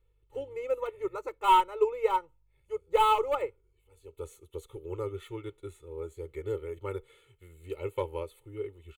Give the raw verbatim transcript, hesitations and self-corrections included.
พรุ่งนี้เป็นวันหยุดราชการนะรู้หรือยังหยุดยาวด้วยIch weiß nicht, ob das, ob das Corona geschuldet ist, aber es ist ja generell. Ich meine, wie einfach war es früher, irgendwelche